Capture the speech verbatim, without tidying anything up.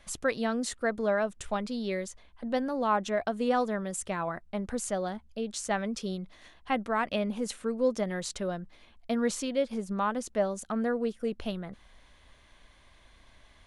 desperate young scribbler of twenty years had been the lodger of the elder Miss Gower, and Priscilla, aged seventeen, had brought in his frugal dinners to him, and receipted his modest bills on their weekly payment.